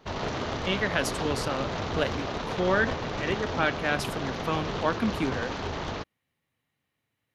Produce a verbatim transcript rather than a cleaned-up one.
Anchor has tools to let you record, edit your podcast from your phone or computer,